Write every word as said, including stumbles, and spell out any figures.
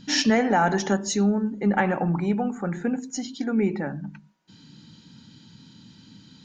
Schnellladestation in einer Umgebung von fünfzig Kilometern.